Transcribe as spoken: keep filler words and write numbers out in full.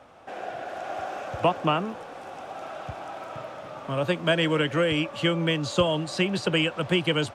Botman. Well, I think many would agree, Heung-min Son seems to be at the peak of his